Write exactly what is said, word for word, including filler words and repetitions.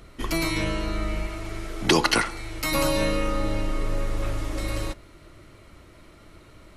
Доктор.